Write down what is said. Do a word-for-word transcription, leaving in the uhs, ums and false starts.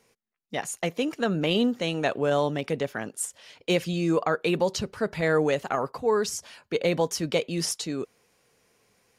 Yes, I think the main thing that will make a difference, if you are able to prepare with our course, be able to get used to